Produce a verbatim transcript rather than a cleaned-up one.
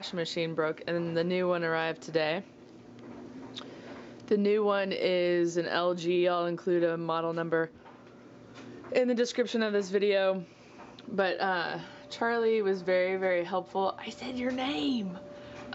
washing machine broke and the new one arrived today. The new one is an L G. I'll include a model number in the description of this video. But uh, Charlie was very, very helpful. I said your name!